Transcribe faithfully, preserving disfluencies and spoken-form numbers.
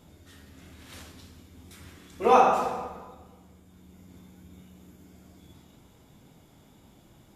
올라와.